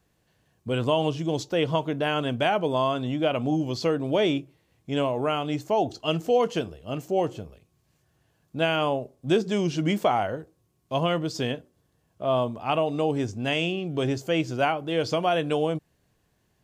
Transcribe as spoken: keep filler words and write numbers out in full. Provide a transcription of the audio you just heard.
But as long as you're going to stay hunkered down in Babylon and you got to move a certain way, you know, around these folks, unfortunately, unfortunately. Now, this dude should be fired one hundred percent. Um, I don't know his name, but his face is out there. Somebody know him.